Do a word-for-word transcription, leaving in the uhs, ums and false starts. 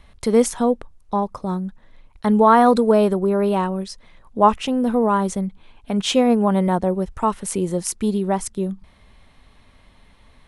To this hope all clung, and whiled away the weary hours, watching the horizon and cheering one another with prophecies of speedy rescue.